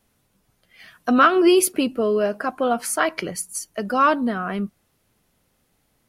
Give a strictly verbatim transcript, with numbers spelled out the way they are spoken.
Among these people were a couple of cyclists, a gardener and